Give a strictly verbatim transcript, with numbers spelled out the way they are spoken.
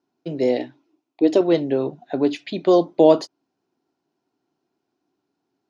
there, with a window at which people bought